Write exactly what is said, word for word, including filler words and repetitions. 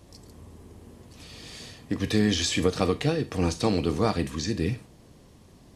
Écoutez, je suis votre avocat et pour l'instant, mon devoir est de vous aider.